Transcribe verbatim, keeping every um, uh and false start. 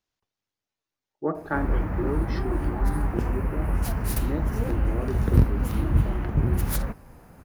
What kind of goal should one deliver next in order to reduce conflict?